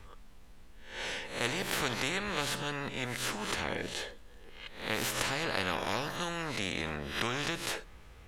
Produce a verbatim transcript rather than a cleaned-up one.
Er lebt von dem, was man ihm zuteilt. Er ist Teil einer Ordnung, die ihn duldet